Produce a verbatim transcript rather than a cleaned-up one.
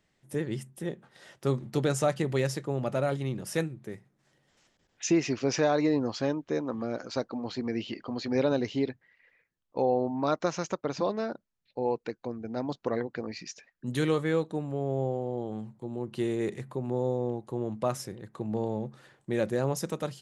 ¿Te viste? Tú, tú pensabas que podía ser como matar a alguien inocente. Sí, si fuese alguien inocente, nada más, o sea, como si me dije, como si me dieran a elegir, o matas a esta persona o te condenamos por algo que no hiciste. Yo lo veo como, como que es como, como un pase. Es como, mira, te damos esta tarjeta